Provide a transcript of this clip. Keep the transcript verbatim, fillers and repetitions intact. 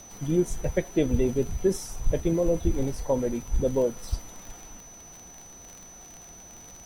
deals effectively with this etymology in his comedy, "The Birds".